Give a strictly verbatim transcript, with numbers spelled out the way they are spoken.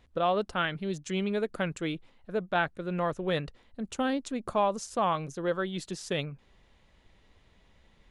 but all the time he was dreaming of the country at the back of the north wind and trying to recall the songs the river used to sing.